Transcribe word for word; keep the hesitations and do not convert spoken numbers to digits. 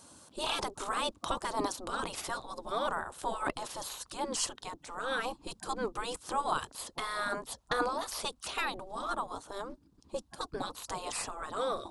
He had a great pocket in his body filled with water, for if his skin should get dry, he couldn't breathe through it, and unless he carried water with him, he could not stay ashore at all.